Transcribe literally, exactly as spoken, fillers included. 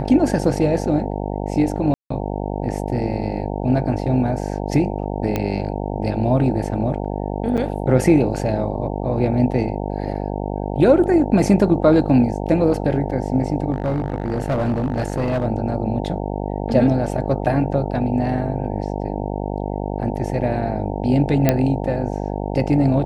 Aquí no se asocia a eso, ¿eh? Sí es como este una canción más, sí, de, de amor y desamor. Uh-huh. Pero sí, o sea, o, obviamente... Yo ahorita me siento culpable con mis... Tengo dos perritas y me siento culpable porque las, abandon... las he abandonado mucho. Ya uh-huh. no las saco tanto a caminar. Este... Antes eran bien peinaditas. Ya tienen ocho